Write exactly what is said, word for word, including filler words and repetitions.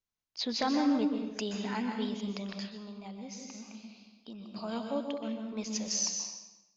Zusammen mit den anwesenden Kriminalisten in Poirot und Misses